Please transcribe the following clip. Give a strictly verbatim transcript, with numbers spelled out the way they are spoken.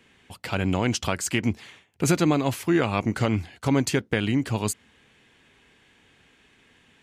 auch keine neuen Streiks geben. Das hätte man auch früher haben können, kommentiert Berlin-Korrespondent